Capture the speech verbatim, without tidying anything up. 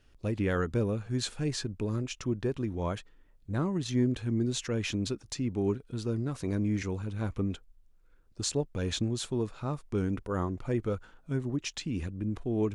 Lady Arabella, whose face had blanched to a deadly white, now resumed her ministrations at the tea-board as though nothing unusual had happened. The slop basin was full of half-burned brown paper over which tea had been poured.